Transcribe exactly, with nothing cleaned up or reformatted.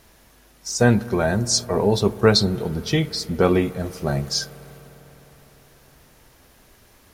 Scent glands are also present on the cheeks, belly and flanks.